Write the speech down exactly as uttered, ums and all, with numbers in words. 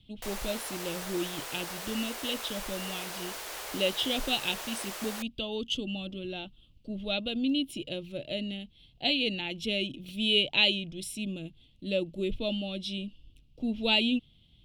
ƒuƒoƒe si le ho yi adidome kple trɔ̃ ƒe mɔa dzi. Le trɔ̃ ƒe afi si kpovitɔwo tso mɔ ɖo la, ku ŋu abe miniti eve ene eye nàdze vie ayi ɖusi me le goe ƒe mɔ dzi. Ku ŋua yi